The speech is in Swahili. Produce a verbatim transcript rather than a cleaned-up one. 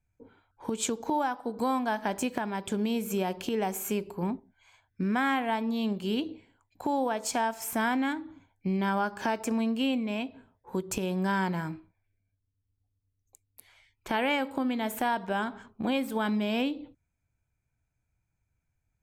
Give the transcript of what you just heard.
huchukua kugonga katika matumizi ya kila siku, mara nyingi kuwa chafu sana na wakati mwingine hutengana. Tarehe kumi na saba mwezi wa Mei